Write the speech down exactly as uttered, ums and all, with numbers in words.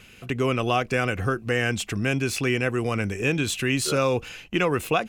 To go into lockdown, it hurt bands tremendously and everyone in the industry. So, you know, reflect